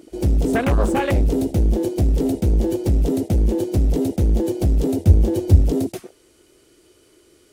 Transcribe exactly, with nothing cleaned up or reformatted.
Saludos, sale.